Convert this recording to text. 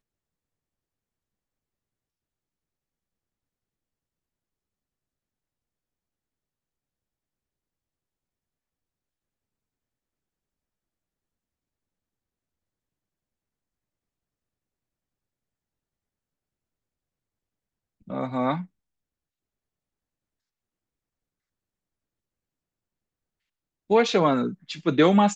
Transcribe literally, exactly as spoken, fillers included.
Aham. Poxa, mano, tipo, deu uma